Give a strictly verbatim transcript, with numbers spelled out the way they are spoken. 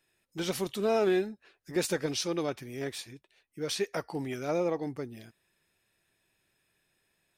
Desafortunadament, aquesta cançó no va tenir èxit i va ser acomiadada de la companyia.